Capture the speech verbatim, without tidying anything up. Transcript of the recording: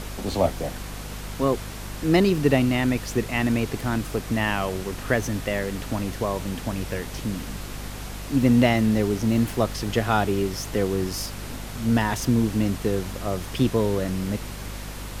What was left there? Well, many of the dynamics that animate the conflict now were present there in twenty twelve and twenty thirteen. Even then, there was an influx of jihadis, there was mass movement of, of people and